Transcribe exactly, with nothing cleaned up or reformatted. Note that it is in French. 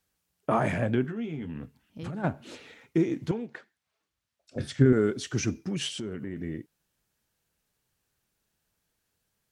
I had a dream. Et oui. Voilà. Et donc, est-ce que, ce que je pousse les, les,